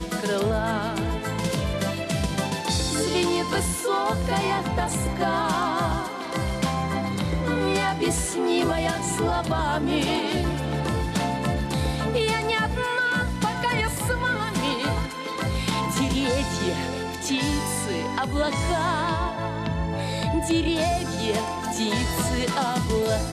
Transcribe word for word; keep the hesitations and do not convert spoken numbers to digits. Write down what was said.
крыла. Звенит высокая тоска, необъяснимая словами. Я не одна, пока я с вами. Деревья, птицы, облака. Деревья, птицы, облака.